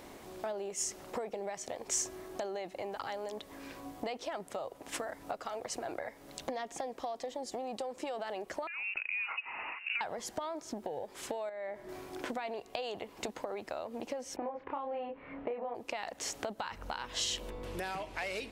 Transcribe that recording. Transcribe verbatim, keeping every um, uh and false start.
or at least Puerto Rican residents that live in the island, they can't vote for a Congress member. In that sense, politicians really don't feel that inclined, that responsible for providing aid to Puerto Rico, because most probably they won't get the backlash. Now, I hate